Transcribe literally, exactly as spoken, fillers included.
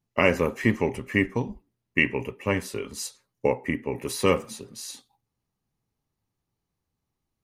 Either people to people, people to places, or people to services.